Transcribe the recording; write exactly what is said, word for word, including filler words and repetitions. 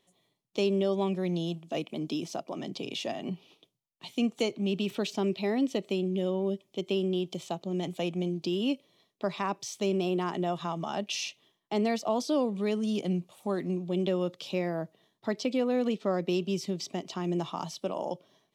they no longer need vitamin D supplementation. I think that maybe for some parents, if they know that they need to supplement vitamin D, perhaps they may not know how much. And there's also a really important window of care, particularly for our babies who've spent time in the hospital.